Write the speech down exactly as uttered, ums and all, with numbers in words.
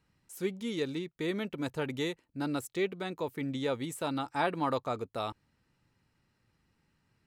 ಸ್ವಿಗ್ಗಿಯಲ್ಲಿ payment ಮೆಥಡ್ಗೆ ನನ್ನ state bank of India ವೀಸಾನ add ಮಾಡೋಕ್ಕಾಗುತ್ತಾ?